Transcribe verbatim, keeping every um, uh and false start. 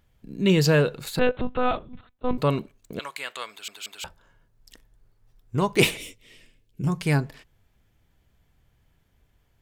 Niin, se, se tota, on ton Nokian toimitus. Noki, Nokian...